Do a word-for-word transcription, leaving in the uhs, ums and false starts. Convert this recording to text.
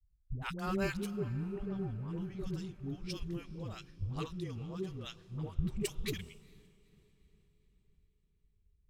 আকারের জন্য ন্যূনতম মানবিকতাহীন কৌশল প্রয়োগ করা ভারতীয় মহাজনরা আমার দু চক্ষের